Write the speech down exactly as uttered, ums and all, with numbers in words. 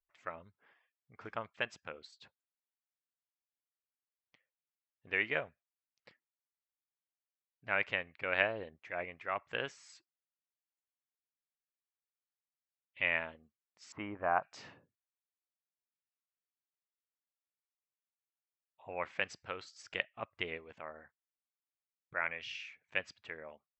from, and click on Fence Post. And there you go. Now I can go ahead and drag and drop this and see that all our fence posts get updated with our brownish fence material.